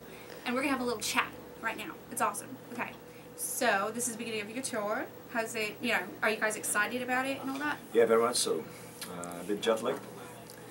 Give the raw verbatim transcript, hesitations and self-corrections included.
And we're going to have a little chat right now. It's awesome. Okay. So, this is the beginning of your tour. How's it, you know, are you guys excited about it and all that? Yeah, very much so. Uh, a bit jet lagged.